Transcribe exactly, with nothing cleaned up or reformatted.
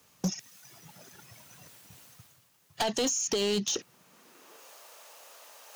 At this stage,